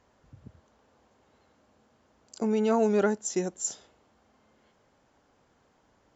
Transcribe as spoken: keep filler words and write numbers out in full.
у меня умер отец